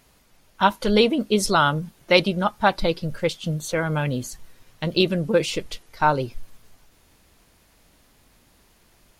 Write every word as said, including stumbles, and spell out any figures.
After leaving Islam, they did not partake in Christian ceremonies, and even worshipped Kali.